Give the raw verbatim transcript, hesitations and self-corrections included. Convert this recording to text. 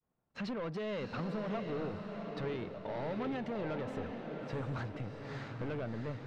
사실 어제 방송을 하고 저희 어머니한테 연락이 왔어요. 저희 엄마한테 연락이 왔는데